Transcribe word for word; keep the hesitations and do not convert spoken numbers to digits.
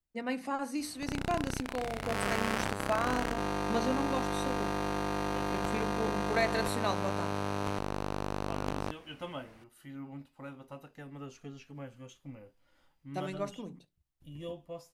Minha mãe faz isso de vez em quando, assim com, com a carninha estufada, mas eu não gosto do sabor. Eu prefiro o pu- um puré tradicional de batata. Olha, mas eu, eu também, eu prefiro muito puré de batata, que é uma das coisas que eu mais gosto de comer. Também gosto Mas, muito. e eu posso